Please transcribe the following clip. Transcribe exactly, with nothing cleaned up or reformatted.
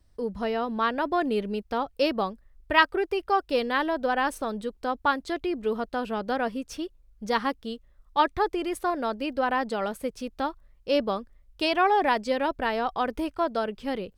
ଉଭୟ ମାନବ ନିର୍ମିତ ଏବଂ ପ୍ରାକୃତିକ କେନାଲ ଦ୍ୱାରା ସଂଯୁକ୍ତ ପାଞ୍ଚଟି ବୃହତ ହ୍ରଦ ରହିଛି, ଯାହାକି ଅଠତିରିଶ ନଦୀ ଦ୍ୱାରା ଜଳସେଚିତ ଏବଂ କେରଳ ରାଜ୍ୟର ପ୍ରାୟ ଅର୍ଦ୍ଧେକ ଦୈର୍ଘ୍ୟରେ